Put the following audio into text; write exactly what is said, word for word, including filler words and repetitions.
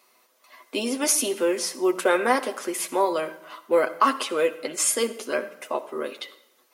These receivers were dramatically smaller, more accurate and simpler to operate.